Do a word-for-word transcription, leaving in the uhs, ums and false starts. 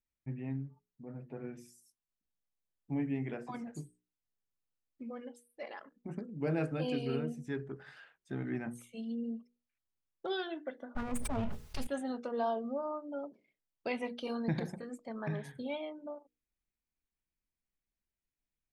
Muy bien, buenas tardes. Muy bien, gracias. Buenos, buenos será. Buenas noches, ¿verdad? Sí, Eh, es cierto. Se me olvida. sí, no, no importa, vamos a ver. Tú estás en otro lado del mundo, puede ser que donde tú estés esté amaneciendo.